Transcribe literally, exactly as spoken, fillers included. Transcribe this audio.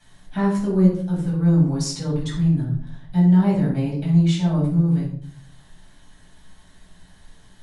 Half the width of the room was still between them, and neither made any show of moving.